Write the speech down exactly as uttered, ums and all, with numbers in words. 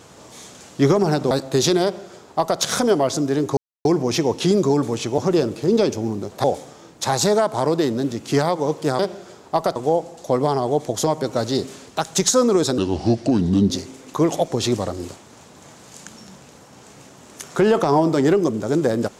이것만 해도 대신에 아까 처음에 말씀드린 거울 보시고 긴 거울 보시고 허리에는 굉장히 좋은 운동. 자세가 바로 돼 있는지 귀하고 어깨하고 아까 하고 골반하고 복숭아뼈까지 딱 직선으로 해서 내가 걷고 있는지 그걸 꼭 보시기 바랍니다. 근력 강화 운동 이런 겁니다. 근데 이제